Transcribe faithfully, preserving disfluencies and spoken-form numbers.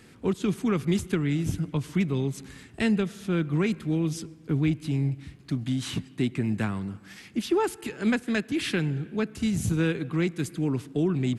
also full of mysteries, of riddles, and of uh, great walls awaiting to be taken down. If you ask a mathematician what is the greatest wall of all, maybe